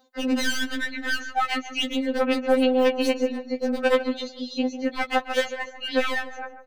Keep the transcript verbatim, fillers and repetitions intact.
Именно на недостойной степени удовлетворения деятельности демократических институтов резко снижается.